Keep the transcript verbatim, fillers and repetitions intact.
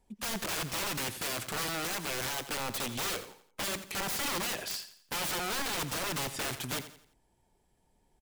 Think identity theft will never happen to you. But consider this. As a new identity theft victim,